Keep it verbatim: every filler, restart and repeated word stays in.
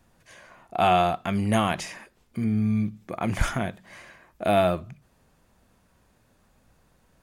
Uh, I'm not. Mm, I'm not. Uh,